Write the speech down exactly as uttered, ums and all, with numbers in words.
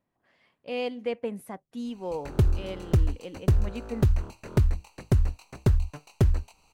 El de pensativo, el el el emoji pen